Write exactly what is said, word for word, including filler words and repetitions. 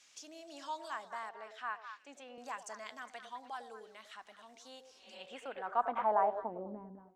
ที่นี่มีห้องหลายแบบเลยค่ะจริงๆอยากจะแนะนำเป็นห้องบอลลูนนะคะเป็นห้องที่ใหญ่ที่สุดแล้วก็เป็นไฮไลท์ของโรงแรมเรา